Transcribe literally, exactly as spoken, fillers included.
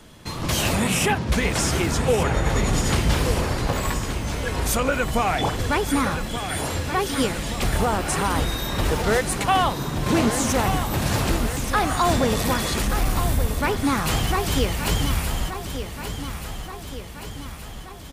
This is order. Solidify. Right now. Right here. Clouds high. The birds call. Wind strike. I'm always watching. I'm always right now. Right here. Right now. Right here. Right now. Right here. Right now.